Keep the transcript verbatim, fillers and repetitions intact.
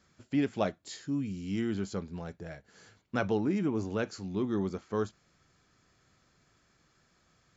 defeated for like two years or something like that. And I believe it was Lex Luger was the first